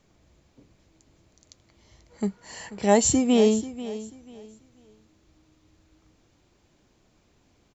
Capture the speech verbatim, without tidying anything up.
красивей